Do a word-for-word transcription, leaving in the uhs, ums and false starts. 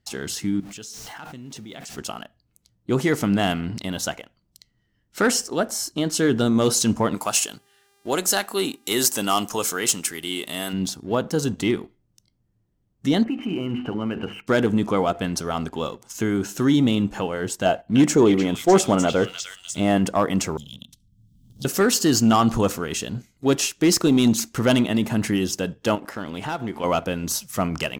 who just happen to be experts on it. You'll hear from them in a second. First, let's answer the most important question. What exactly is the Non-Proliferation Treaty, and what does it do? The N P T aims to limit the spread of nuclear weapons around the globe through three main pillars that mutually reinforce one another and are interrelated. The first is non-proliferation, which basically means preventing any countries that don't currently have nuclear weapons from getting.